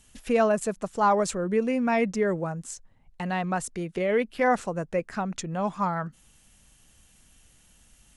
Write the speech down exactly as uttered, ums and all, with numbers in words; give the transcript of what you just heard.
feel as if the flowers were really my dear ones, and I must be very careful that they come to no harm.